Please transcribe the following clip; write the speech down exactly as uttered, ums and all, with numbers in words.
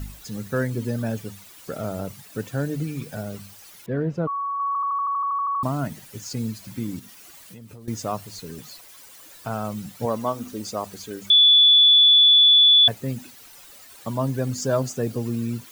and referring to them as uh, fraternity, uh, there is a mind, it seems to be, in police officers, um, or among police officers. I think among themselves they believe